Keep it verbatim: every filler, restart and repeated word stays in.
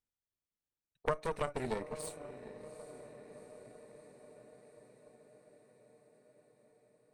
quattro tre per i Lakers.